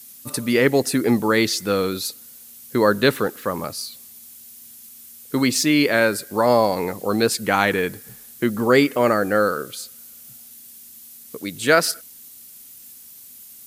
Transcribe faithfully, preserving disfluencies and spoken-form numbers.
to be able to embrace those who are different from us, who we see as wrong or misguided, who grate on our nerves. But we just